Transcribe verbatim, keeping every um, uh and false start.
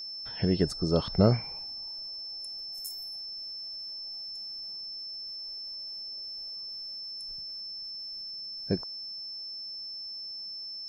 Hätte ich jetzt gesagt, ne?